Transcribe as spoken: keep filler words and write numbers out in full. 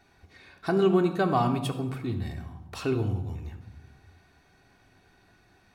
하늘 보니까 마음이 조금 풀리네요. 팔공오공님.